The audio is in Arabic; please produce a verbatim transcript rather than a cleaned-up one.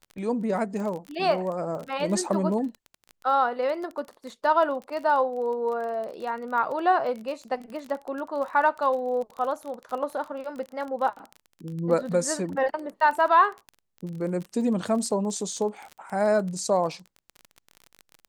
اليوم بيعدّي هوا، اللي ليه؟ هو مع إن بنصحى من أنتم كنتم النوم آه، لإن كنتم بتشتغلوا وكده ويعني معقولة الجيش ده الجيش ده كلّكم حركة وخلاص وبتخلّصوا آخر اليوم بتناموا بقى، ب أنتم بتبتدوا بس البرنامج من الساعة سبعة. بنبتدي من خمسة ونص الصبح لحد الساعة عشرة.